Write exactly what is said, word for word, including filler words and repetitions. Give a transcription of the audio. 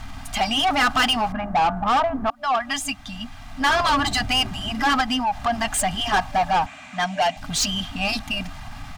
ಸ್ಥಳೀಯ ವ್ಯಾಪಾರಿ ಒಬ್ಬರಿಂದ ಭಾರಿ ದೊಡ್ಡ ಆರ್ಡರ್ ಸಿಕ್ಕಿ ನಾವ್ ಅವ್ರ ಜೊತೆ ದೀರ್ಘಾವಧಿ ಒಪ್ಪಂದಕ್ಕೆ ಸಹಿ ಹಾಕಿದಾಗ ನಮ್ಗ ಖುಷಿ ಹೇಳ್ತೀರ್